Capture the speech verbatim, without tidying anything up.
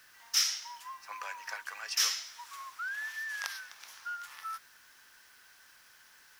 선반이 깔끔하죠?